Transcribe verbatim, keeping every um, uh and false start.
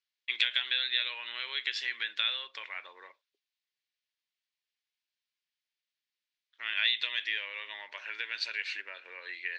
En que ha cambiado el diálogo nuevo y que se ha inventado todo raro, bro. Ahí todo metido, bro, como para hacerte pensar que flipas, bro, y que...